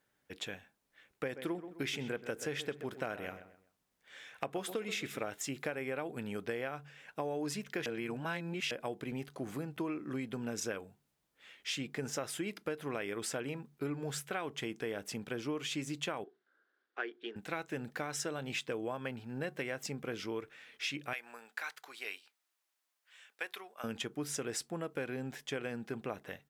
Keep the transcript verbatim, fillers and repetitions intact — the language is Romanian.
De ce? Petru își îndreptățește purtarea. Apostolii și frații care erau în Iudeea au auzit că romanii au primit cuvântul lui Dumnezeu. Și când s-a suit Petru la Ierusalim, îl mustrau cei tăiați împrejur și ziceau: ai intrat în casă la niște oameni netăiați împrejur și ai mâncat cu ei. Petru a început să le spună pe rând cele întâmplate.